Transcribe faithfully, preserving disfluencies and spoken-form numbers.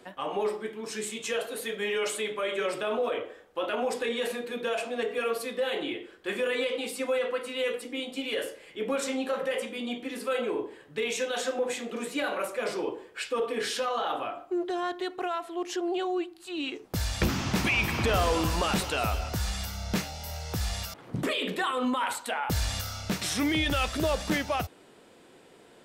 А может быть, лучше сейчас ты соберешься и пойдешь домой? Потому что если ты дашь мне на первом свидании, то вероятнее всего я потеряю к тебе интерес и больше никогда тебе не перезвоню. Да еще нашим общим друзьям расскажу, что ты шалава. Да, ты прав, лучше мне уйти. Big Down Master. Big Down Master. Жми на кнопку и под...